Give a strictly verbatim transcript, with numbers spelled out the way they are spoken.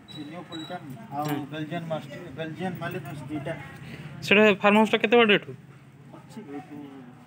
नियोपोलिटन आ Belgian mastiff Belgian मालिनोस दीटा सेटा farm house केते बड एठू अछि